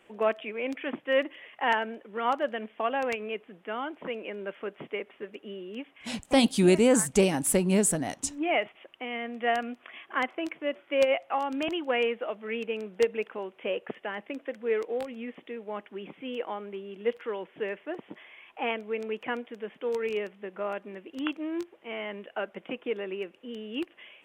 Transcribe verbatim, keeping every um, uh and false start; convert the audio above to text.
got you interested. Um, rather than following, it's dancing in the footsteps of Eve. Thank you. It is dancing, isn't it? Yes. And um, I think that there are many ways of reading biblical text. I think that we're all used to what we see on the literal surface. And when we come to the story of the Garden of Eden, and uh, particularly of Eve,